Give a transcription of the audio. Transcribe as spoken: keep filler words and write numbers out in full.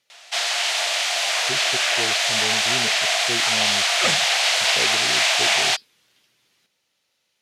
This took place under an agreement with state landowners and said that it would take place.